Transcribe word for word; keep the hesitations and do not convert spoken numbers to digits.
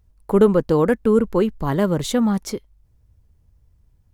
குடும்பத்தோட டூர் போய் பல வருஷம் ஆச்சு.